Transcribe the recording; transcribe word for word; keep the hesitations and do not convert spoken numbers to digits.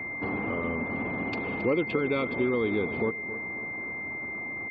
Uh, weather turned out to be really good.